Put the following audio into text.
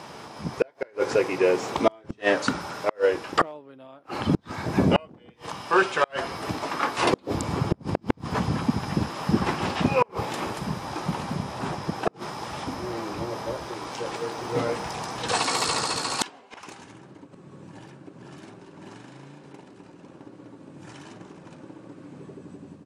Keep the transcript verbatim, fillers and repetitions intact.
That guy looks like he does. Not a chance. Alright. Probably not. Okay, first try.